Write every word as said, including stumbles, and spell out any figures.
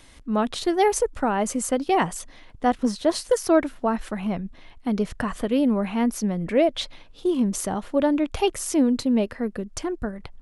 Much to their surprise, he said yes, that was just the sort of wife for him, and if Catherine were handsome and rich, he himself would undertake soon to make her good-tempered.